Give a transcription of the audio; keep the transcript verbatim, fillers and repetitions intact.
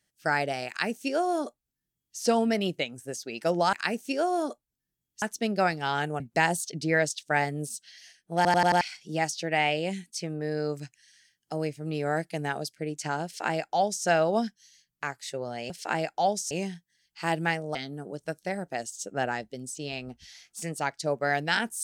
Friday. I feel so many things this week. A lot. I feel that's been going on. One best, dearest friends left yesterday to move away from New York, and that was pretty tough. I also, actually, I also had my lesson with the therapist that I've been seeing since October, and that's